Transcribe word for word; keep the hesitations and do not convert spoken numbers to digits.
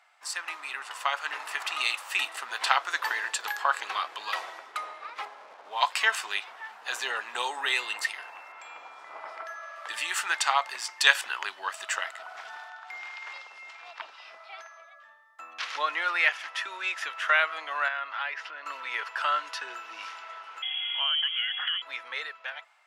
seventy meters or five hundred fifty-eight feet from the top of the crater to the parking lot below. Walk carefully, as there are no railings here. The view from the top is definitely worth the trek. Well, nearly after two weeks of traveling around Iceland, we have come to the... We've made it back